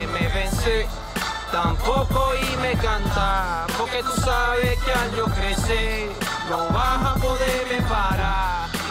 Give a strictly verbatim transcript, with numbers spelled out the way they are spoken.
me vencer, tampoco irme cantar, porque tú sabes que al yo crecer no vas a poderme parar.